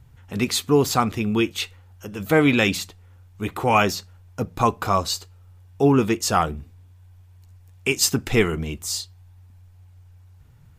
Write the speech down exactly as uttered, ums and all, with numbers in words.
and explore something which, at the very least, requires a podcast all of its own. It's the pyramids.